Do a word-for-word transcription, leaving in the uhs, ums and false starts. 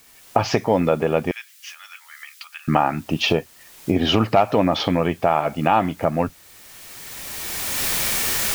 a seconda della direzione del movimento del mantice. Il risultato è una sonorità dinamica molto